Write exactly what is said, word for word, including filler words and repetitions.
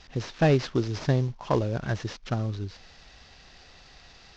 His face was the same colour as his trousers.